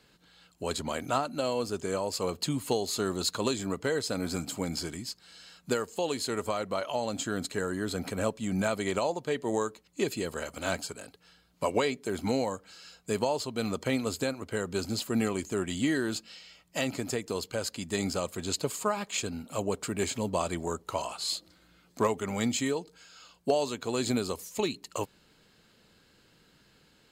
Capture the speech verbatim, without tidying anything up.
What you might not know is that they also have two full-service collision repair centers in the Twin Cities. They're fully certified by all insurance carriers and can help you navigate all the paperwork if you ever have an accident. But wait, there's more. They've also been in the paintless dent repair business for nearly thirty years and can take those pesky dings out for just a fraction of what traditional bodywork costs. Broken windshield? Walser Collision is a fleet of